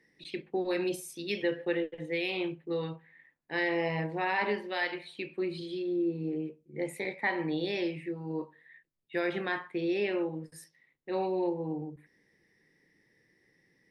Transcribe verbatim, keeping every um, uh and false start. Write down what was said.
tipo Emicida, por exemplo, é, vários, vários tipos de, de sertanejo, Jorge Mateus. Eu